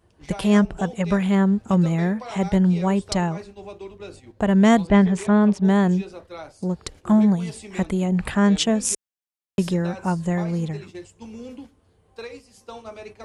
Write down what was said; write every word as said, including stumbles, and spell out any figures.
The camp of Ibrahim Omer had been wiped out, but Ahmed Ben Hassan's men looked only at the unconscious figure of their leader.